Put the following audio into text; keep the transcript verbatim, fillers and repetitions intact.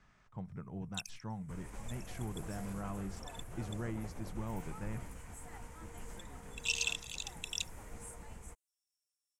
confident or that strong, but it makes sure that their morale is, is raised as well, that they're